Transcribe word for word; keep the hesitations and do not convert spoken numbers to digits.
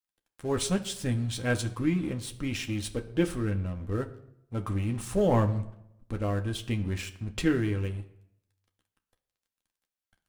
For such things as agree in species but differ in number, agree in form but are distinguished materially.